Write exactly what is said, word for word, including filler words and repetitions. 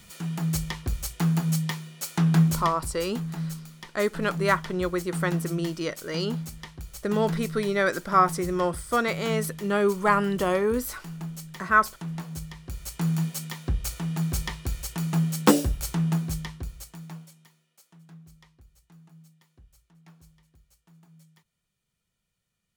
party. Open up the app and you're with your friends immediately. The more people you know at the party, the more fun it is. No randos. A house...